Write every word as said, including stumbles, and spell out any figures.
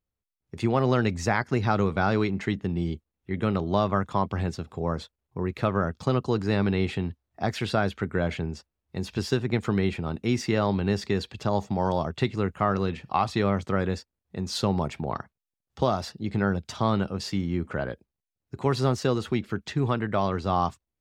If you want to learn exactly how to evaluate and treat the knee, you're going to love our comprehensive course, where we cover our clinical examination, exercise progressions, and specific information on A C L, meniscus, patellofemoral, articular cartilage, osteoarthritis, and so much more. Plus, you can earn a ton of C E U credit. The course is on sale this week for two hundred dollars off.